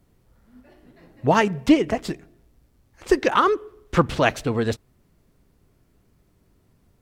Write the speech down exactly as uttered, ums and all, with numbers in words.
Why did? That's a, that's a good, I'm perplexed over this.